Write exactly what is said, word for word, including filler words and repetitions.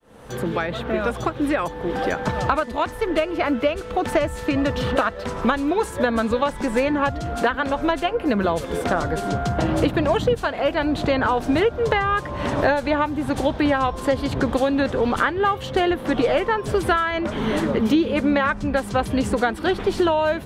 Zum Beispiel. Ja. Das konnten sie auch gut, ja. Aber trotzdem denke ich, ein Denkprozess findet statt. Man muss, wenn man sowas gesehen hat, daran nochmal denken im Laufe des Tages. Ich bin Uschi von Eltern stehen auf Miltenberg. Wir haben diese Gruppe hier hauptsächlich gegründet, um Anlaufstelle für die Eltern zu sein, die eben merken, dass was nicht so ganz richtig läuft.